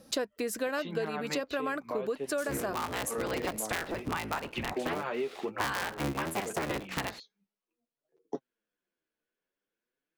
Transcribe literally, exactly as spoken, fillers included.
छत्तीसगडात गरिबीचे प्रमाण खूपच चड आसा.